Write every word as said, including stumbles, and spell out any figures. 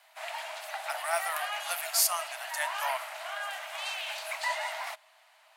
I'd rather a living son than a dead daughter.